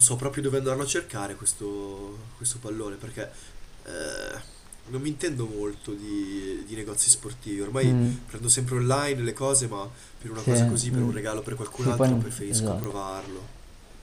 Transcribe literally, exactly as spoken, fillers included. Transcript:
so proprio dove andarlo a cercare questo, questo pallone, perché eh, non mi intendo molto di, di negozi sportivi. Ormai Mm, prendo sempre online le cose, ma per una sì, cosa così, per un mm. regalo per qualcun Sì, altro, poi preferisco esatto. provarlo.